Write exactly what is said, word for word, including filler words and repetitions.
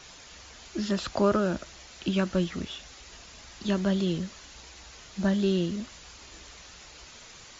За скорую я боюсь. Я болею. Болею.